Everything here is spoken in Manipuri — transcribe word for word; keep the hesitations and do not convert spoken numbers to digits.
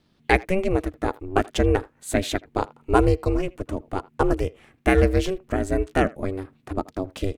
ꯑꯦꯛꯇꯤꯡꯒꯤ ꯃꯊꯛꯇ ꯕच्ꯆꯟꯅ ꯁꯩꯁꯛꯄ, ꯃꯃꯤ ꯀꯨꯝꯍꯩ ꯄꯨꯊꯣꯛꯄ ꯑꯃꯗꯤ ꯇꯦꯂꯤꯚꯤꯖꯟ ꯄ꯭ꯔꯦꯖꯦꯟꯇꯔ ꯑꯣꯏꯅ ꯊꯕꯛ ꯇꯧꯈꯤ꯫